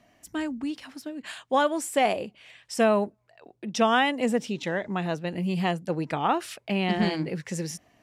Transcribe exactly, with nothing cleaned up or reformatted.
My week. How was my week? Well, I will say, so John is a teacher, my husband, and he has the week off, and mm-hmm. it was because it was